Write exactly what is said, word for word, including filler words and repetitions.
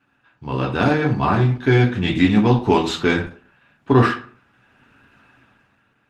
Молодая маленькая княгиня Волконская. Прош...